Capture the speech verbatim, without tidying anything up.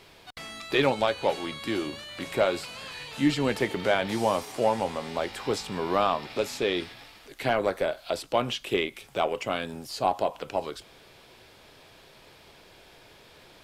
they don't like what we do, because usually when you take a band, you want to form them and like twist them around. Let's say kind of like a, a sponge cake that will try and sop up the public's